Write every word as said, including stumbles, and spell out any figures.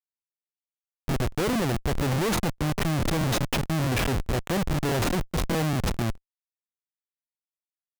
Термином, как известно, получили семьдесят четыре целых шесть десятых процента голосов постоянных.